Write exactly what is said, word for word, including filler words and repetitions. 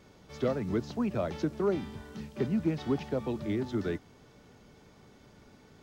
Starting with Sweethearts at three. Can you guess which couple is who they